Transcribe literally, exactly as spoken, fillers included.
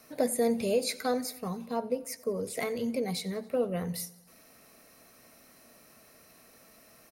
A percentage comes from public schools and international programs.